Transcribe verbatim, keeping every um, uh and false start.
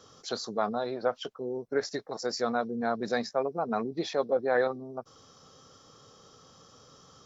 przesuwana i zawsze któraś z tych procesji ona by miała być zainstalowana. Ludzie się obawiają, no,